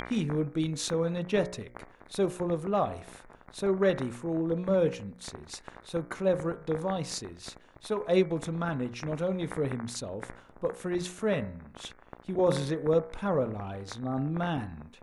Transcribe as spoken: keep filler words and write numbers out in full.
he who had been so energetic, so full of life, so ready for all emergencies, so clever at devices, so able to manage not only for himself, but for his friends. He was, as it were, paralysed and unmanned.